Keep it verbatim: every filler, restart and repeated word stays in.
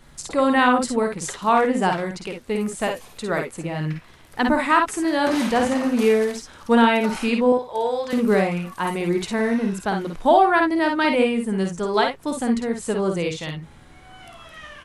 Go now to work as hard as ever to get things set to rights again. And perhaps in another dozen of years, when I am feeble, old, and gray, I may return and spend the poor remnant of my days in this delightful center of civilization.